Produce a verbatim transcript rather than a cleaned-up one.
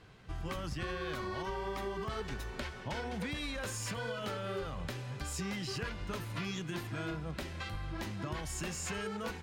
Croisière en vogue, on vit à cent à l'heure. Si j'aime t'offrir des fleurs, danser c'est notre